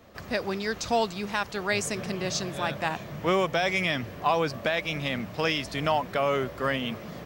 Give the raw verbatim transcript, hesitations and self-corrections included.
When you're told you have to race in conditions like that? We were begging him. I was begging him, please do not go green.